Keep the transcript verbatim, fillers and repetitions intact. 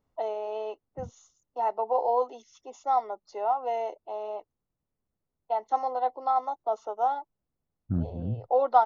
Eee, kız yani baba oğul ilişkisini anlatıyor ve eee, yani tam olarak bunu anlatmasa da Hı hı. eee, oradan